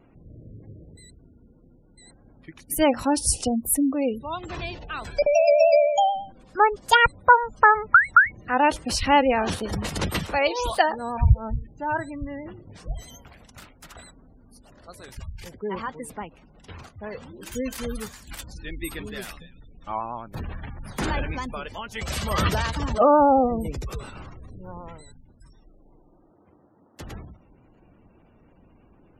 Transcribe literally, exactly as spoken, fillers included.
Zeg хоцлцэнгүй. Мунча пом пом. Хараал биш хайр явуулъя. Баярлалаа. Зар гинэ. I have this bike. Stim beacon down. Oh no. Enemy spotted. Launching smart. Oh.